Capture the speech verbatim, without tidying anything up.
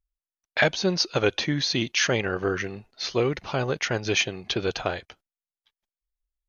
Absence of a two-seat trainer version slowed pilot transition to the type.